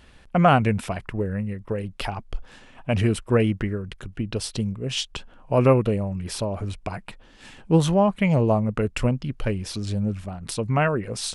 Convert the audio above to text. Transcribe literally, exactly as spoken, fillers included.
a man in fact wearing a grey cap, and whose grey beard could be distinguished, although they only saw his back, was walking along about twenty paces in advance of Marius,